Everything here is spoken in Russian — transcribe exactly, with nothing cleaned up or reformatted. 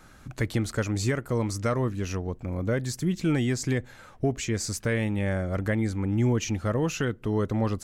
таким, скажем, зеркалом здоровья животного. Да? Действительно, если общее состояние организма не очень хорошее, то это может